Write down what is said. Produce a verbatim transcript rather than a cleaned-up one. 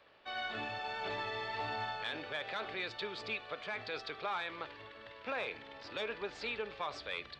And where country is too steep for tractors to climb, plains loaded with seed and phosphate